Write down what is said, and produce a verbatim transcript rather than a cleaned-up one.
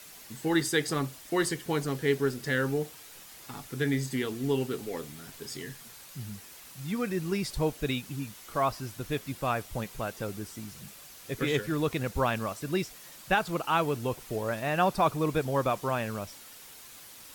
forty-six on forty-six points on paper isn't terrible, uh, but there needs to be a little bit more than that this year. Mm-hmm. You would at least hope that he, he crosses the fifty-five point plateau this season. If, you, sure. if you're looking at Bryan Rust, at least that's what I would look for. And I'll talk a little bit more about Bryan Rust